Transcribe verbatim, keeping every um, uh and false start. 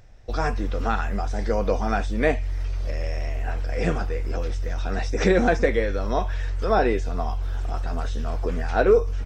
おかんっていうと、まあ今先ほどお話ね、えー、なんか絵まで用意して話してくれましたけれども、つまりその魂の奥にある